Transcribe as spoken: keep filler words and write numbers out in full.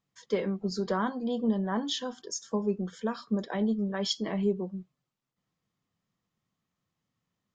Der im Sudan liegenden Landschaft ist vorwiegend flach mit einigen leichten Erhebungen.